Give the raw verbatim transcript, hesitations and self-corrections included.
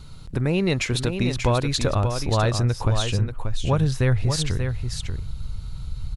The main interest the main of these interest bodies of these to us lies in the question, what is their history? What is their history?